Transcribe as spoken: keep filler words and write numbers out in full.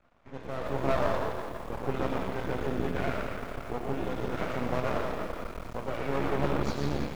محدثاتها وكل محدثة بدعة وكل بدعة ضلالة. وبعد أيها المسلمون،